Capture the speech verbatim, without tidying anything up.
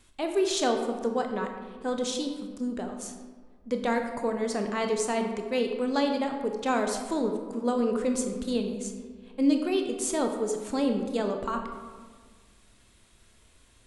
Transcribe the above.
Every shelf of the whatnot held a sheaf of bluebells. The dark corners on either side of the grate were lighted up with jars full of glowing crimson peonies, and the grate itself was aflame with yellow poppy.